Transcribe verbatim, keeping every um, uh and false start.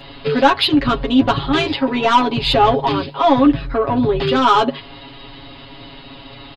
production company behind her reality show On OWN, Her Only Job,